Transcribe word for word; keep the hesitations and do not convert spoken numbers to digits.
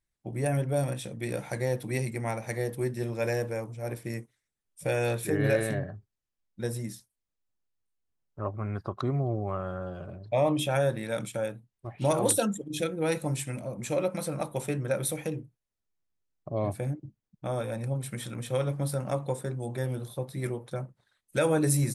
وبيعمل بقى مش... بي- حاجات، وبيهجم على حاجات ويدي للغلابة ومش عارف ايه. فالفيلم، لا فيلم ايه. لذيذ. رغم ان تقييمه آه، اه مش عالي، لا مش عالي. ما وحش هو قوي. بص، انا مش مش هكذب عليك، هو مش من مش هقول لك مثلا اقوى فيلم، لا بس هو حلو. يعني اه. فاهم. اه يعني هو مش مش مش هقول لك مثلا اقوى فيلم وجامد وخطير وبتاع. لا هو لذيذ.